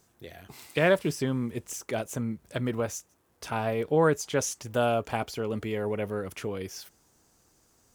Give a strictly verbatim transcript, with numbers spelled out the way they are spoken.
Yeah. yeah, I'd have to assume it's got some a Midwest tie, or it's just the Pabst or Olympia or whatever of choice.